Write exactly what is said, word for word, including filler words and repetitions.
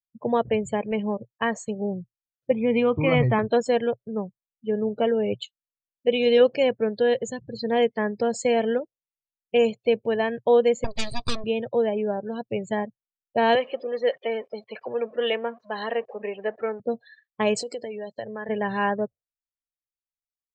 como a pensar mejor, ah, según. Pero yo digo ¿Tú que lo has de hecho? tanto hacerlo, no, yo nunca lo he hecho. Pero yo digo que de pronto esas personas de tanto hacerlo, este, puedan o de sentirse también o de ayudarlos a pensar. Cada vez que tú nece- te, te estés como en un problema, vas a recurrir de pronto a eso que te ayuda a estar más relajado,